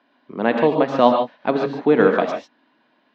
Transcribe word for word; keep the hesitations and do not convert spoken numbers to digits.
and I told myself I was a quitter if I